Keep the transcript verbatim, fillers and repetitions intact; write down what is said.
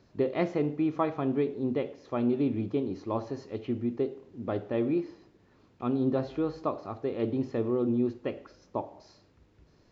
The S and P five hundred index finally regained its losses attributed by tariffs on industrial stocks after adding several news tech stocks